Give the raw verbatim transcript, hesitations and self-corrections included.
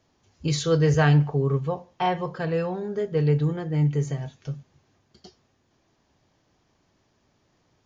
Il suo design curvo evoca le onde delle dune nel deserto.